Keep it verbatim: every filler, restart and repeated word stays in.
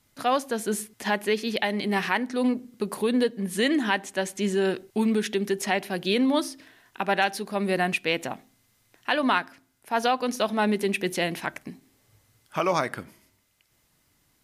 Daraus, dass es tatsächlich einen in der Handlung begründeten Sinn hat, dass diese unbestimmte Zeit vergehen muss, aber dazu kommen wir dann später. Hallo Marc, versorg uns doch mal mit den speziellen Fakten. Hallo Heike.